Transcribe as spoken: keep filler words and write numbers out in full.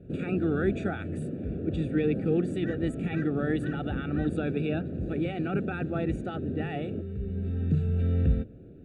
kangaroo tracks, which is really cool to see that there's kangaroos and other animals over here. But yeah, not a bad way to start the day.